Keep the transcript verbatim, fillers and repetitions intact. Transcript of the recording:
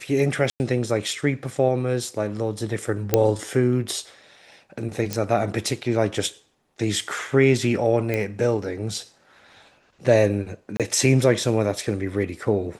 if you're interested in things like street performers, like loads of different world foods and things like that, and particularly like just these crazy ornate buildings, then it seems like somewhere that's going to be really cool.